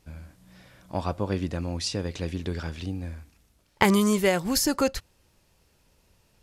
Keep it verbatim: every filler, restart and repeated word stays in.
euh, en rapport évidemment aussi avec la ville de Gravelines. Un univers où se côtoient